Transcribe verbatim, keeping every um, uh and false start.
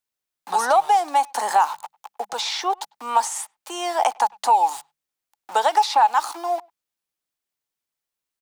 הוא לא באמת רע, הוא פשוט מסתיר את הטוב. ברגע שאנחנו